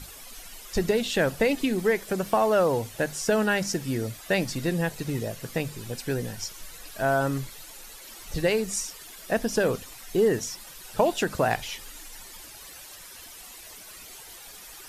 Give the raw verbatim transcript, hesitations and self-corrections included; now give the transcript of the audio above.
today's show. Thank you, Rick, for the follow. That's so nice of you. Thanks. You didn't have to do that, but thank you. That's really nice. Um, today's episode is Culture Clash.